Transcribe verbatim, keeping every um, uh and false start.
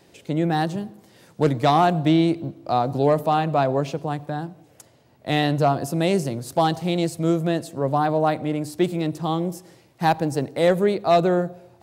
Can you imagine? Would God be uh, glorified by worship like that? And uh, it's amazing. Spontaneous movements, revival-like meetings, speaking in tongues happens in every other